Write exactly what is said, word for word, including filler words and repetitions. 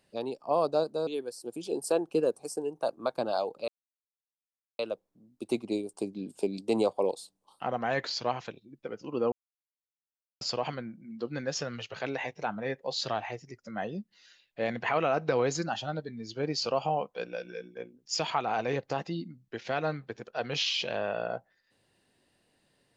يعني آه، ده ده طبيعي، بس ما فيش إنسان كده تحس إن أنت مكنة أو آلة بتجري في ال في الدنيا وخلاص. انا معاك الصراحه في اللي انت بتقوله ده. الصراحه من من ضمن الناس اللي مش بخلي حياتي العمليه تاثر على حياتي الاجتماعيه. يعني بحاول على قد اوازن، عشان انا بالنسبه لي الصراحه ال- ال- ال- الصحه العقليه بتاعتي فعلا بتبقى مش